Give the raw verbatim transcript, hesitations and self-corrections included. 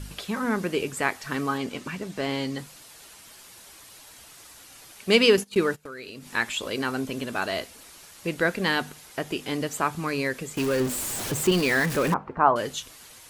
I can't remember the exact timeline. It might have been, maybe it was two or three, actually, now that I'm thinking about it. We'd broken up at the end of sophomore year because he was a senior going off to college.